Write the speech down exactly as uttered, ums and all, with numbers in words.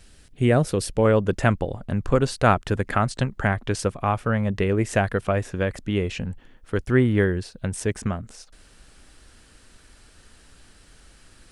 He also spoiled the temple and put a stop to the constant practice of offering a daily sacrifice of expiation for three years and six months.